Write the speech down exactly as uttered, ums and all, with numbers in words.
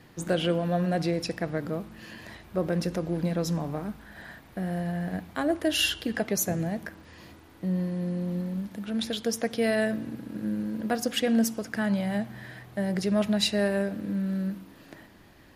zdarzyło, mam nadzieję, ciekawego, bo będzie to głównie rozmowa, ale też kilka piosenek. Także myślę, że to jest takie bardzo przyjemne spotkanie, gdzie można się